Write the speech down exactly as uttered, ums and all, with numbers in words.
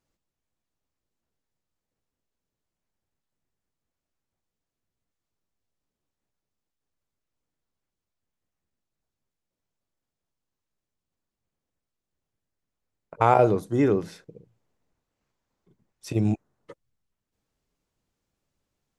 Ah, los Beatles. Sí,